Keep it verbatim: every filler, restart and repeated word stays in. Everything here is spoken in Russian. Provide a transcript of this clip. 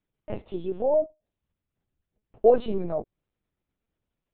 его очень много.